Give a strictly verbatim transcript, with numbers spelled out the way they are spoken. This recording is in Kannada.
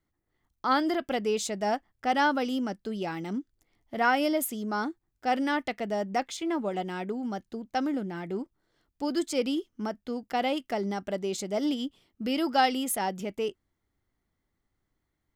ಆಂಧ್ರಪ್ರದೇಶದ ಕರಾವಳಿ ಮತ್ತು ಯಾಣಂ, ರಾಯಲಸೀಮಾ, ಕರ್ನಾಟಕದ ದಕ್ಷಿಣ ಒಳನಾಡು ಮತ್ತು ತಮಿಳುನಾಡು, ಪುದುಚೆರಿ ಮತ್ತು ಕರೈಕಲ್ ನ ಪ್ರದೇಶದಲ್ಲಿ ಬಿರುಗಾಳಿ ಸಾಧ್ಯತೆ